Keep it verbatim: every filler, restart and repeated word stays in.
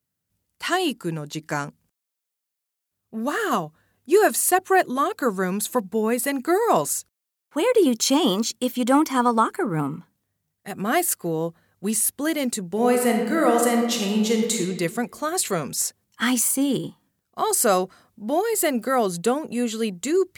体育の時間 Wow, you have separate locker rooms for boys and girls. Where do you change if you don't have a locker room? At my school, we split into boys and girls and change in two different classrooms. I see. Also, boys and girls don't usually do